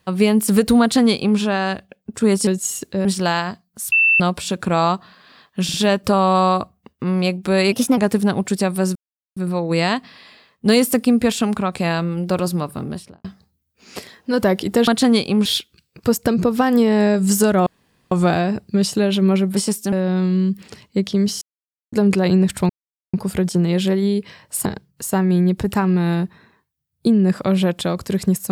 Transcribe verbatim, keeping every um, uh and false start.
Więc wytłumaczenie im, że czujecie się źle, no przykro, że to jakby jakieś negatywne uczucia w was wywołuje, no jest takim pierwszym krokiem do rozmowy, myślę. No tak, i też tłumaczenie im, że postępowanie wzorowe, myślę, że może być z tym um, jakimś dla innych członków rodziny. Jeżeli sami nie pytamy innych o rzeczy, o których nie chcą